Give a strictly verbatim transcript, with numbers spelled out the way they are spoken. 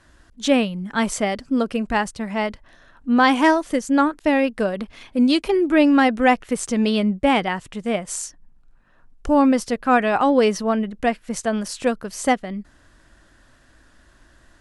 "Jane," I said, looking past her head, "my health is not very good, and you can bring my breakfast to me in bed after this." Poor Mister Carter always wanted breakfast on the stroke of seven.